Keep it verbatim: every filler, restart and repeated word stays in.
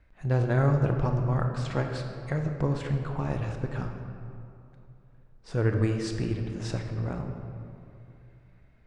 and as an arrow that upon the mark strikes ere the bowstring quiet hath become, so did we speed into the second realm.